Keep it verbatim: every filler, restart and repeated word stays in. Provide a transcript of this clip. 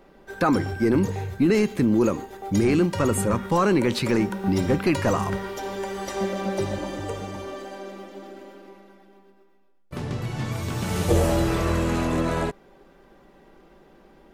தமிழ் எனும் இணையத்தின் மூலம் மேலும் பல சிறப்பான நிகழ்ச்சிகளை நீங்கள் கேட்கலாம்.